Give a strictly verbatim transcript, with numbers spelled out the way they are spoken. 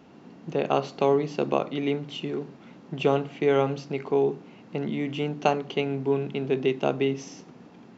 There Are stories about Elim Chew John Fearns Nicoll and Eugene Tan Kheng Boon in The Database